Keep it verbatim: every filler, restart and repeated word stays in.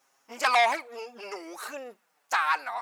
มึงจะรอให้หนูขึ้นจานเหรอ